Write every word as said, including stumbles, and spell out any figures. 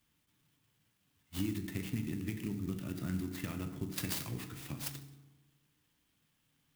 Jede Technikentwicklung wird als ein sozialer Prozess aufgefasst.